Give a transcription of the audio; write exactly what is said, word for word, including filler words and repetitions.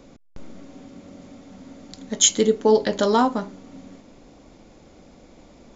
а четыре пол это лава